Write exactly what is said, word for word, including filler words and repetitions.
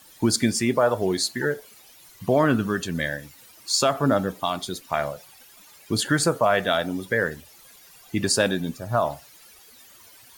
who was conceived by the Holy Spirit, born of the Virgin Mary, suffered under Pontius Pilate, was crucified, died, and was buried. He descended into hell.